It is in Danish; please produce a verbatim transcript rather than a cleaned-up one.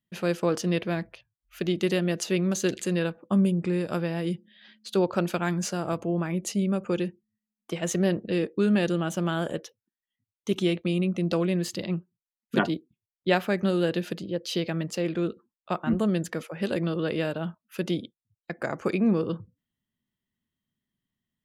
for i forhold til netværk. Fordi det der med at tvinge mig selv til netop at mingle og være i store konferencer og bruge mange timer på det, det har simpelthen øh, udmattet mig så meget, at det giver ikke mening, det er en dårlig investering. Fordi ja. jeg får ikke noget ud af det, fordi jeg tjekker mentalt ud, og andre mm. mennesker får heller ikke noget ud af, at jeg er der, fordi jeg gør på ingen måde.